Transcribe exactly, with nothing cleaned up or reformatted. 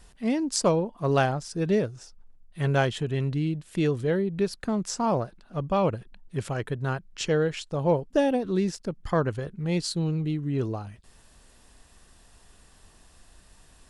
And so, alas, it is, and I should indeed feel very disconsolate about it if I could not cherish the hope that at least a part of it may soon be realized.